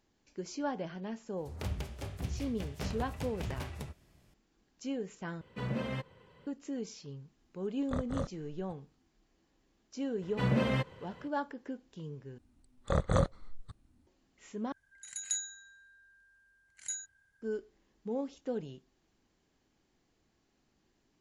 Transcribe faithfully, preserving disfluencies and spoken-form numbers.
手話で話そう市民手話講座じゅうさん副通信ボリュームにじゅうよん じゅうよんワクワククッキングスマホもう一人